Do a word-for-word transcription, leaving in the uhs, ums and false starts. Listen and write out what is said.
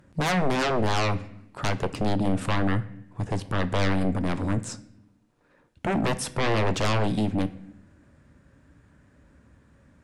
"Meow, meow, meow," cried the Canadian farmer, with his barbarian benevolence. "Don't let's spoil a jolly evening."